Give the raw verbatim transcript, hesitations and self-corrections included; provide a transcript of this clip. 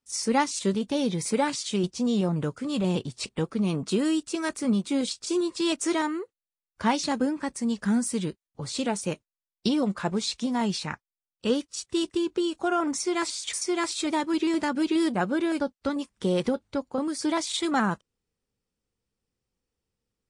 スラッシュディテールスラッシュいちによんろくにぜろいちろくねんじゅういちがつにじゅうしちにち閲覧会社分割に関するお知らせ。イオン株式会社。エイチティーティーピーコロンスラッシュスラッシュダブリューダブリューダブリュードットニッケイドットコムスラッシュマー